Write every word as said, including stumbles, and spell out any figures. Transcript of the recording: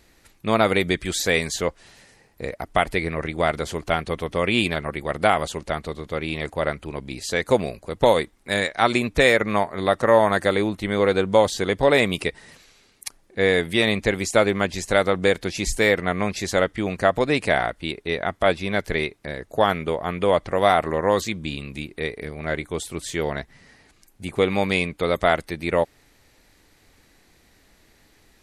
non avrebbe più senso. Eh, a parte che non riguarda soltanto Totò Riina, non riguardava soltanto Totò Riina il quarantuno bis. Eh, comunque, poi eh, all'interno la cronaca, le ultime ore del boss e le polemiche. Eh, viene intervistato il magistrato Alberto Cisterna, non ci sarà più un capo dei capi, e a pagina tre, eh, quando andò a trovarlo Rosy Bindi, è eh, una ricostruzione di quel momento da parte di Rocco